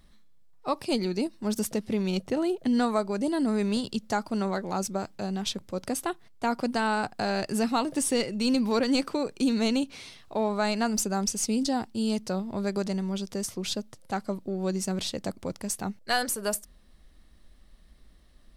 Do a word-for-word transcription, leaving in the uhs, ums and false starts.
Ok ljudi, možda ste primijetili, nova godina, novi mi i tako nova glazba e, našeg podcasta. Tako da e, zahvalite se Dini Boronjeku i meni. Ovaj, nadam se da vam se sviđa i eto, ove godine možete slušati takav uvod i završetak podcasta. Nadam se da ste